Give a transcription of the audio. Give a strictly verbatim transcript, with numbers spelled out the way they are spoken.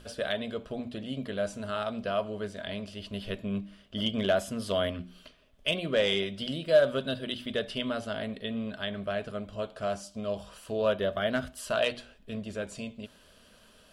dass wir einige Punkte liegen gelassen haben, da wo wir sie eigentlich nicht hätten liegen lassen sollen. Anyway, die Liga wird natürlich wieder Thema sein in einem weiteren Podcast noch vor der Weihnachtszeit in dieser zehnten